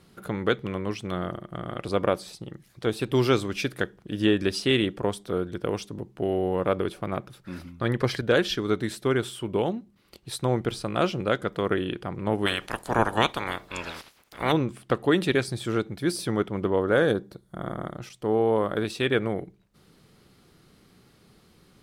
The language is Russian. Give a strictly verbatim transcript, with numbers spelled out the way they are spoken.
Бэтмену нужно разобраться с ними. То есть это уже звучит как идея для серии, просто для того, чтобы порадовать фанатов. Mm-hmm. Но они пошли дальше, и вот эта история с судом и с новым персонажем, да, который там новый прокурор Готэма, mm-hmm. он такой интересный сюжетный твист всему этому добавляет, что эта серия, ну,